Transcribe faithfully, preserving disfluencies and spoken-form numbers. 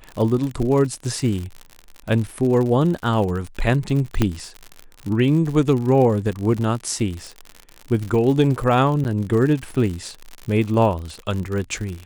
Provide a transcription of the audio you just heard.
a little towards the sea, and for one hour of panting peace, ringed with a roar that would not cease, with golden crown and girded fleece, made laws under a tree.